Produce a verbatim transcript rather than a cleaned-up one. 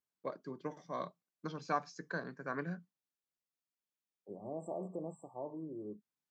وقت وتروح اتناشر ساعة في السكة، يعني أنت تعملها؟ يعني أنا سألت ناس صحابي